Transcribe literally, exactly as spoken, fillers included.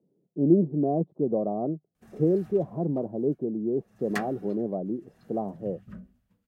Innings match کے دوران کھیل کے ہر مرحلے کے لیے استعمال ہونے والی اصطلاح ہے۔